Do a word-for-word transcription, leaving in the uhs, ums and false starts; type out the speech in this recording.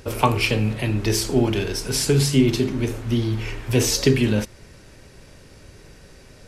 function and disorders associated with the vestibular